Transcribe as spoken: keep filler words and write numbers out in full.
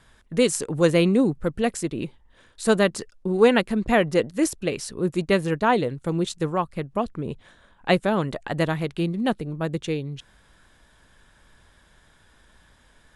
This was a new perplexity, so that when I compared this place with the desert island from which the rock had brought me, I found that I had gained nothing by the change.